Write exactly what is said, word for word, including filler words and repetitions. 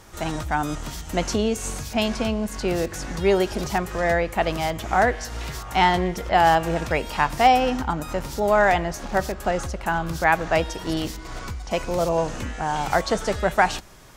From Matisse paintings to really contemporary cutting-edge art. And uh, we have a great cafe on the fifth floor, and it's the perfect place to come, grab a bite to eat, take a little uh, artistic refreshment.